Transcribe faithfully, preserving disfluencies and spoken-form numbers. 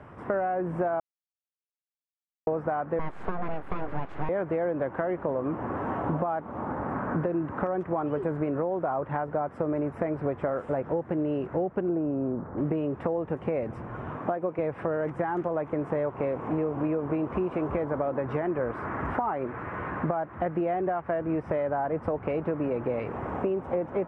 Whereas uh, that there are so many things which are there in the curriculum, but the current one which has been rolled out has got so many things which are like openly openly being told to kids. Like, okay, for example, I can say, okay, you, you've been teaching kids about the genders, fine, but at the end of it you say that it's okay to be a gay. Means it, it